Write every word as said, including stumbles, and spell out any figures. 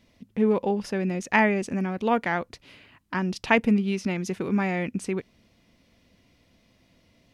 who were also in those areas, and then I would log out and type in the username as if it were my own and see which